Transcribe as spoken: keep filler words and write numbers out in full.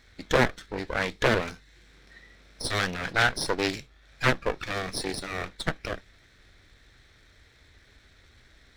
adapt with a dollar sign like that, so the output classes are top dot